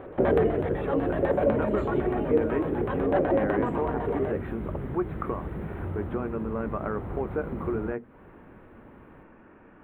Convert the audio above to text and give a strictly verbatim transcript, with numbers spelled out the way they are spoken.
Sections of Witchcraft. We're joined on the line by our reporter, Nkululeko.